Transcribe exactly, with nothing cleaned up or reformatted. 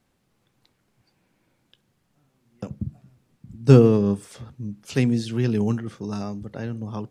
The f- flame is really wonderful, uh, but I don't know how